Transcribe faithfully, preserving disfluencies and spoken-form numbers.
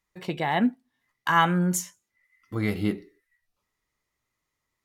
again, and we get hit.